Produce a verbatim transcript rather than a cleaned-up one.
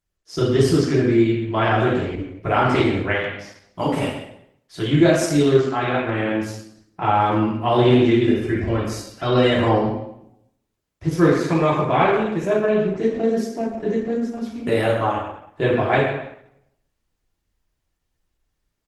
So this was gonna be my other game, but I'm taking the Rams. Okay. So you got Steelers, I got Rams. Um, I'll even give you the three points. L A at home. Pittsburgh's coming off a bye week. Is that right? Who did play this? Did they play this last week? They had a bye. They had a bye.